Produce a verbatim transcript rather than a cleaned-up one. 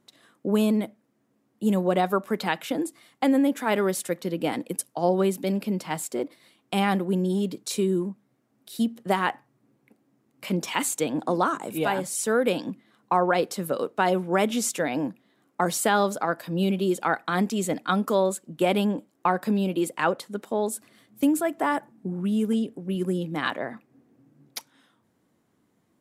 win, you know, whatever protections, and then they try to restrict it again. It's always been contested, and we need to keep that contesting alive yeah. by asserting our right to vote, by registering ourselves, our communities, our aunties and uncles, getting our communities out to the polls. Things like that really, really matter.